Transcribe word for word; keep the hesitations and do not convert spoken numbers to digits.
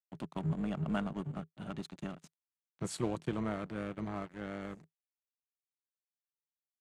återkomma med jämna mellanrum när det här diskuteras. Den slår till och med de här